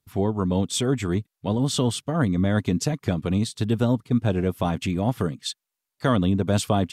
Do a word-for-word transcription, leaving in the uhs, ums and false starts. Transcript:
for remote surgery, while also spurring American tech companies to develop competitive five G offerings. Currently, the best five